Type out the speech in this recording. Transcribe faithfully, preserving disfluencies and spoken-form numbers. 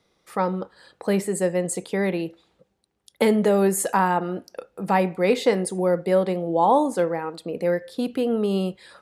from places of insecurity. And those um, vibrations were building walls around me. They were keeping me